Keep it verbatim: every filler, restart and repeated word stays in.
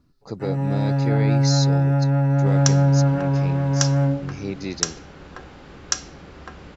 But Mercury sought dragons and kings, and he didn't.